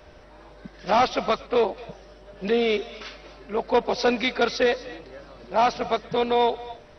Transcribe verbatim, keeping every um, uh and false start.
રાષ્ટ્રભક્તોની લોકો પસંદગી કરશે. રાષ્ટ્રભક્તોનો